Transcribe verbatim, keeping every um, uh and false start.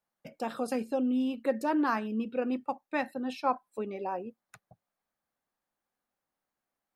achos aethon ni gyda nain i brynu popeth yn y siop fwy neu lai.